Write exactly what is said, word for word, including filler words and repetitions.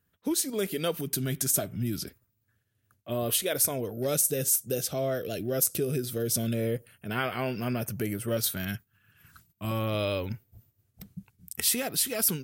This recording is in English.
Who's she linking up with to make this type of music? Uh, she got a song with Russ that's that's hard. Like Russ killed his verse on there, and I, I don't, I'm not the biggest Russ fan. Um, she got she got some